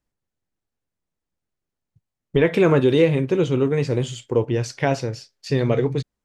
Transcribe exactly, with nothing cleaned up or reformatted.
Mira que la mayoría de gente lo suele organizar en sus propias casas. Sin embargo, pues